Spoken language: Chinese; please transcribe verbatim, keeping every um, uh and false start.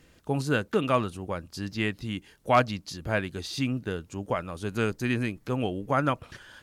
公司的更高的主管直接替呱吉指派了一个新的主管哦，所以这这件事情跟我无关哦。